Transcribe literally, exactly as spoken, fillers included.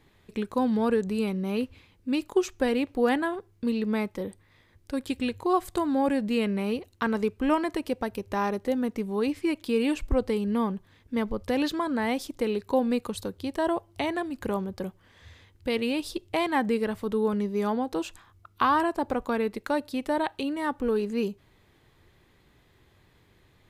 κυκλικό μόριο ντι εν έι μήκους περίπου ένα μιλιμέτρο. Το κυκλικό αυτό μόριο ντι εν έι αναδιπλώνεται και πακετάρεται με τη βοήθεια κυρίως πρωτεϊνών, με αποτέλεσμα να έχει τελικό μήκος στο κύτταρο ένα μικρόμετρο. Περιέχει ένα αντίγραφο του γονιδιώματος, άρα τα προκαριωτικά κύτταρα είναι απλοειδή.